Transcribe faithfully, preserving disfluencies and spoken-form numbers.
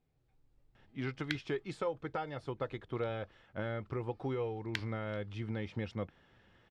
I rzeczywiście, i są pytania, są takie, które e, prowokują różne dziwne i śmieszne